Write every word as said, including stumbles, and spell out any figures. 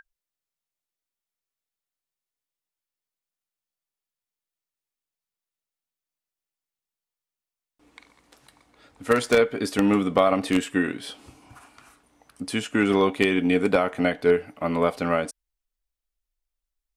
The first step is to remove the bottom two screws. The two screws are located near the dot connector on the left and right side.